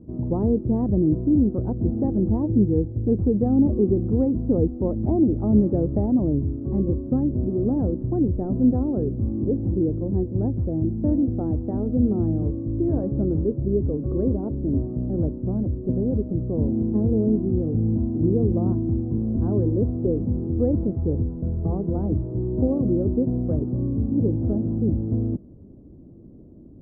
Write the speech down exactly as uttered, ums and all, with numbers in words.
Quiet cabin and seating for up to seven passengers, the Sedona is a great choice for any on-the-go family and is priced below twenty thousand dollars. This vehicle has less than thirty-five thousand miles. Here are some of this vehicle's great options: electronic stability control, alloy wheels, wheel locks, power liftgate, brake assist, fog lights, four-wheel disc brakes, heated front seats.